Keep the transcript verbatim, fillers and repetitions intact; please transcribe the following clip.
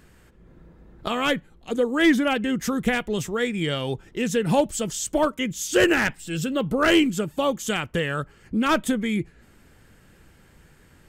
All right? The reason I do True Capitalist Radio is in hopes of sparking synapses in the brains of folks out there, not to be